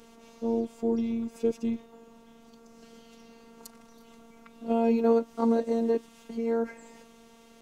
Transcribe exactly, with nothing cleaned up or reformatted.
oh, forty, fifty. Uh, you know what? I'm going to end it here.